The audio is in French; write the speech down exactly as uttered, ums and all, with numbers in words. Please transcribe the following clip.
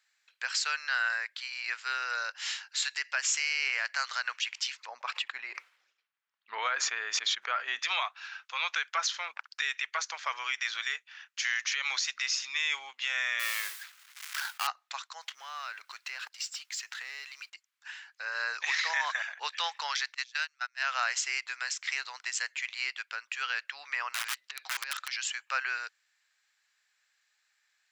Personne euh, qui veut euh, se dépasser et atteindre un objectif en particulier. Ouais, c'est, c'est super. Et dis-moi, pendant tes passe-temps, tes, tes passe-temps favoris, désolé, tu, tu aimes aussi dessiner ou bien... Ah, par contre, moi, le côté artistique, c'est très limité. Euh, autant, autant quand j'étais jeune, ma mère a essayé de m'inscrire dans des ateliers de peinture et tout, mais on avait découvert que je suis pas le...